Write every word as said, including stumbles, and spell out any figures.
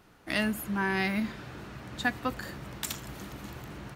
Here is my checkbook.